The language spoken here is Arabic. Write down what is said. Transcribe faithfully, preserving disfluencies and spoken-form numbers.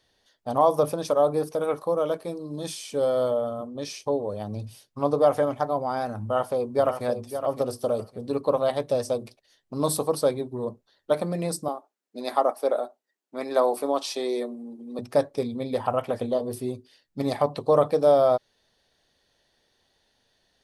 يعني هو افضل فينيشر اه جه في تاريخ الكوره، لكن مش آه مش هو يعني. رونالدو بيعرف يعمل حاجه معينه، بيعرف بيعرف بيعرف يهدف، بيعرف افضل سترايك، يديله الكوره في اي حته هيسجل، من نص فرصه يجيب جول. لكن مين يصنع؟ مين يحرك فرقه؟ مين لو في ماتش متكتل مين اللي يحرك لك اللعب فيه؟ مين يحط كوره كده